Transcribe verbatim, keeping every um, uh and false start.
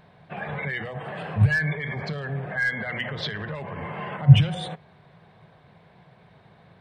There you go. Then it will turn and then we consider it open. I'm just